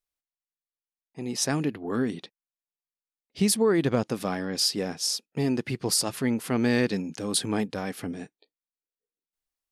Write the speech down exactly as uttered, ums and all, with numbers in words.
And he sounded worried. He's worried about the virus, yes, and the people suffering from it and those who might die from it.